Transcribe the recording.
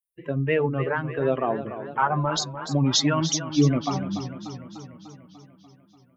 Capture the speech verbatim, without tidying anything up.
també una branca de roure, armes, municions i una palma.